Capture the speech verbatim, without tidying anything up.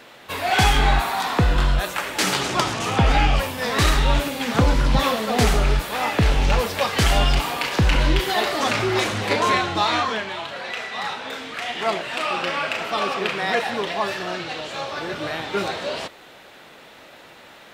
Bro, I thought it was good, man. Rip you apart, man. Good, man.